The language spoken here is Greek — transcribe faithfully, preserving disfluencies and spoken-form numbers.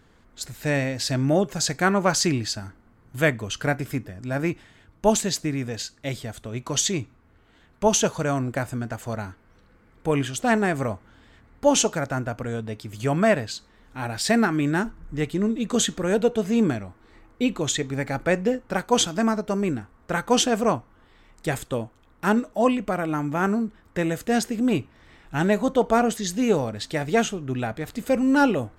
σε mode θα σε κάνω βασίλισσα. Βέγκος, κρατηθείτε. Δηλαδή, πόσες στηρίδες έχει αυτό, είκοσι. Πόσο χρεώνουν κάθε μεταφορά. Πολύ σωστά, ένα ευρώ. Πόσο κρατάνε τα προϊόντα εκεί, δύο μέρες. Άρα σε ένα μήνα διακινούν είκοσι προϊόντα το διήμερο. είκοσι επί δεκαπέντε, τριακόσια δέματα το μήνα. τριακόσια ευρώ. Και αυτό, αν όλοι παραλαμβάνουν τελευταία στιγμή. Αν εγώ το πάρω στις δύο ώρες και αδειάσω τον ντουλάπι, αυτοί φέρνουν άλλο.